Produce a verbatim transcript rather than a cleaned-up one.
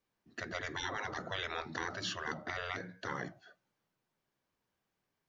che derivavano da quelle montate sulla L-Type.